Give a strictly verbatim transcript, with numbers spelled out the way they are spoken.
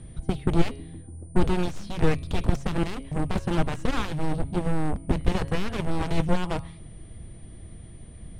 particulier au domicile qui est concerné. Ils vont pas seulement passer, hein, ils vont, ils vont mettre pied à terre, ils vont aller voir